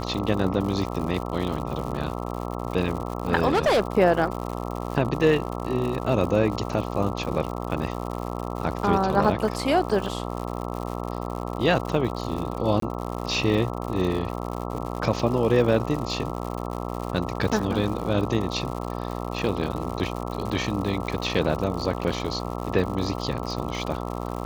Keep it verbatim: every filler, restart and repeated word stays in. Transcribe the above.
için genelde müzik dinleyip oyun oynarım ya. Benim Ha, e, onu da yapıyorum. ha bir de e, arada gitar falan çalarım hani aktivite Aa, olarak. rahatlatıyordur. Ya tabii ki o an şeye e, kafanı oraya verdiğin için hani dikkatini Aha. oraya verdiğin için şey oluyor yani düş- düşündüğün kötü şeylerden uzaklaşıyorsun. Bir de müzik yani sonuçta.